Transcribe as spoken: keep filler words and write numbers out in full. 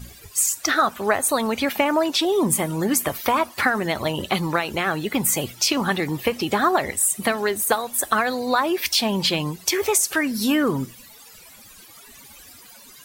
Stop wrestling with your family jeans and lose the fat permanently. And right now you can save two hundred fifty dollars. The results are life-changing. Do this for you.